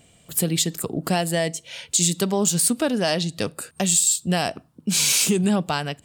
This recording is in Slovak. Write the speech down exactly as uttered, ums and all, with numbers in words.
chceli všetko ukázať. Čiže to bol že super zážitok. Až na jedného pána,